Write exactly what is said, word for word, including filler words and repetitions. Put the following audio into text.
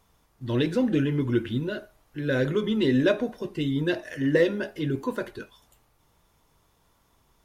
Dans l'exemple de l'hémoglobine, la globine est l'apoprotéine, l'hème est le cofacteur.